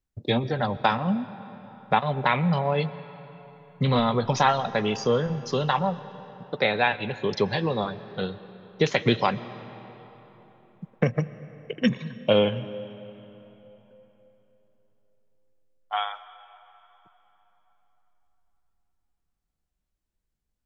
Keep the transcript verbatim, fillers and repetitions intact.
Kiếm không chỗ nào tắm, tắm không tắm thôi. Nhưng mà mình không sao đâu ạ, tại vì suối suối nó nóng lắm, có tè ra thì nó khử trùng hết luôn rồi. Ừ, chết sạch vi khuẩn. Ừ. À,